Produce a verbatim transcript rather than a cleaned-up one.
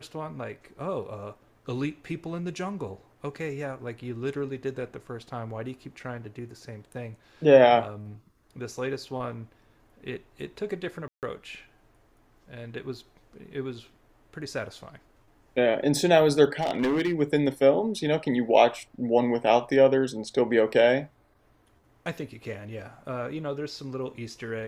first one, like, oh, uh, elite people in the jungle. Okay, yeah, like you literally did that the first time. Why do you keep trying to do the same thing? Yeah. Um, this latest one, it it took a different approach, and it was it was pretty satisfying. Yeah, and so now is there continuity within the films? You know, can you watch one without the others and still be okay? I think you can, yeah. Uh, you know, there's some little Easter